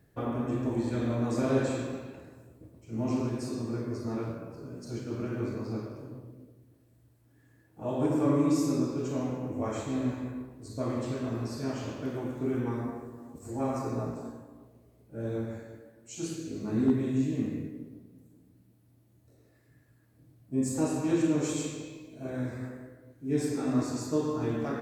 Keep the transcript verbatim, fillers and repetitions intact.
Pan będzie powizjował w Nazarecie. Czy może być co dobrego z coś dobrego z Nazaretu? A obydwa miejsca dotyczą właśnie Zbawiciela Mesjasza, tego, który ma władzę nad e, wszystkim, na niebie i ziemi. Więc ta zbieżność e, jest dla nas istotna i tak